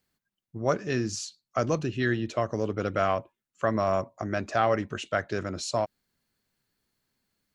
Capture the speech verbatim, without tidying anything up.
What is, I'd love to hear you talk a little bit about from a, a mentality perspective and a soft